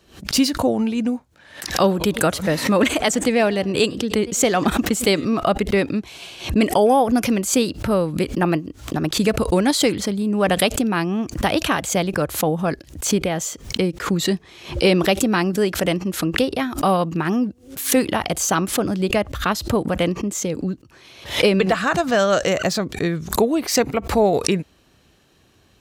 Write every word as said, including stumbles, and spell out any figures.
tissekonen lige nu? Og oh, det er et godt spørgsmål. Altså, det vil jeg jo lade den enkelte selv om at bestemme og bedømme. Men overordnet kan man se på, når man, når man kigger på undersøgelser lige nu, er der rigtig mange, der ikke har et særligt godt forhold til deres øh, kusse. Øhm, rigtig mange ved ikke, hvordan den fungerer, og mange føler, at samfundet ligger et pres på, hvordan den ser ud. Øhm, Men der har der været øh, altså, øh, gode eksempler på en